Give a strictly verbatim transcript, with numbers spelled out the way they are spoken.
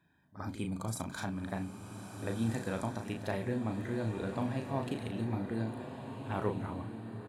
บางทีมันก็สำคัญเหมือนกันแล้วยิ่งถ้าเกิดเราต้องตัดสินใจเรื่องบางเรื่องหรือเราต้องให้ข้อคิดเห็นเรื่องบางเรื่องอารมณ์เรา